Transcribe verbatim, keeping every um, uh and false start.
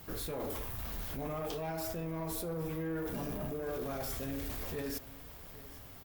So, one last thing also here, one more last thing is